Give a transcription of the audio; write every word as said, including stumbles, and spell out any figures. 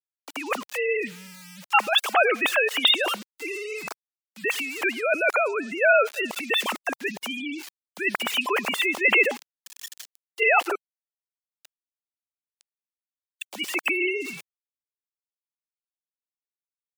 Decidido llevar a cabo el día veinticinco veintiséis de enero. Te hablo. Dice que